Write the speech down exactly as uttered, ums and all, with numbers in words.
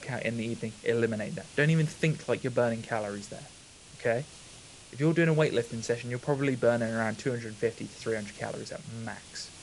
out in the evening, eliminate that. Don't even think like you're burning calories there, okay? If you're doing a weightlifting session, you're probably burning around two hundred fifty to three hundred calories at max.